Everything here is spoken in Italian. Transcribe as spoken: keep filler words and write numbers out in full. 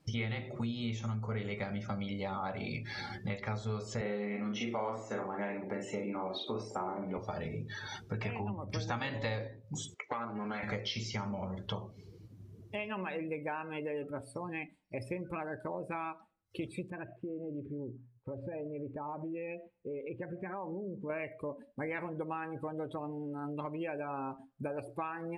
tiene qui sono ancora i legami familiari. Nel caso se non ci fossero, magari un pensierino a spostarmi lo farei, perché eh, no, giustamente qua non è che ci sia molto. Eh no, ma il legame delle persone è sempre la cosa che ci trattiene di più, questo è inevitabile e, e capiterà ovunque, ecco, magari un domani quando andrò via da, dalla Spagna